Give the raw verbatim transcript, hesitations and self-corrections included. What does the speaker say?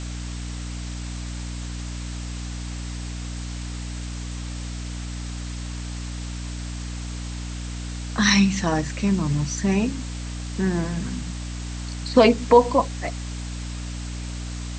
Ay, ¿sabes qué? No, no sé. Mm, soy poco,